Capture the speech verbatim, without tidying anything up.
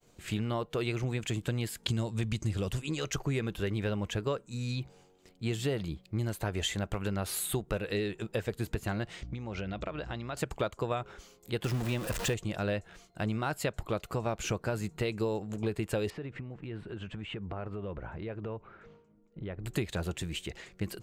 film, no to jak już mówiłem wcześniej, to nie jest kino wybitnych lotów i nie oczekujemy tutaj nie wiadomo czego i jeżeli nie nastawiasz się naprawdę na super y, efekty specjalne, mimo że naprawdę animacja poklatkowa, ja to już mówiłem wcześniej, ale animacja poklatkowa przy okazji tego, w ogóle tej całej serii filmów jest rzeczywiście bardzo dobra, jak do jak dotychczas oczywiście, więc